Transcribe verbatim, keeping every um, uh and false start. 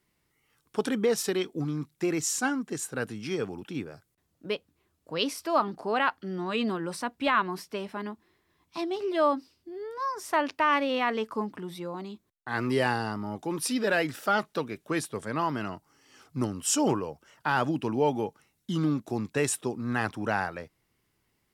Potrebbe essere un'interessante strategia evolutiva. Beh, questo ancora noi non lo sappiamo, Stefano. È meglio non saltare alle conclusioni. Andiamo, considera il fatto che questo fenomeno non solo ha avuto luogo in un contesto naturale,